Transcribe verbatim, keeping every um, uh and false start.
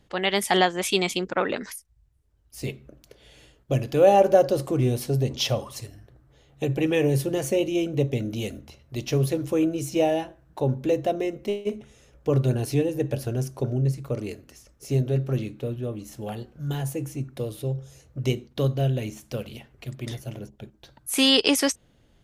poner en salas de cine sin problemas. Sí. Bueno, te voy a dar datos curiosos de Chosen. El primero es una serie independiente. The Chosen fue iniciada completamente por donaciones de personas comunes y corrientes, siendo el proyecto audiovisual más exitoso de toda la historia. ¿Qué opinas al respecto? Sí, eso